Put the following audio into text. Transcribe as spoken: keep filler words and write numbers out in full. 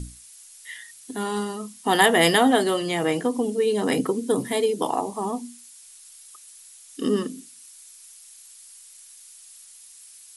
Ờ, hồi nãy bạn nói là gần nhà bạn có công viên và bạn cũng thường hay đi bộ hả? Ừm.